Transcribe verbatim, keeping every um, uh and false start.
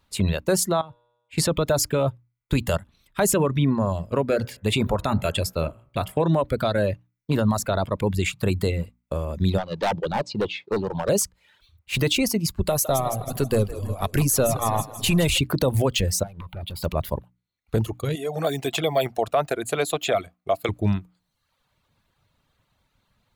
acțiunile Tesla și să plătească Twitter. Hai să vorbim, Robert, de ce e importantă această platformă pe care Elon Musk are aproape optzeci și trei de uh, milioane de abonați, deci îl urmăresc. Și de ce este disputa asta atât de aprinsă a cine și câtă voce să aibă pe această platformă? Pentru că e una dintre cele mai importante rețele sociale, la fel cum